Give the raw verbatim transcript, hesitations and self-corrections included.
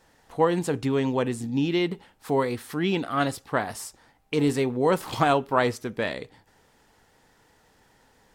importance of doing what is needed for a free and honest press, it is a worthwhile price to pay.